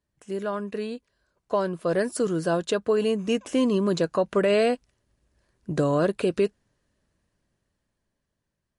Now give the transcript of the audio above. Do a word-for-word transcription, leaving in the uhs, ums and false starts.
इतली laundry conference सुरू जावचे पयलीं दितलीं न्ही म्हजे कपडे? दर खेपे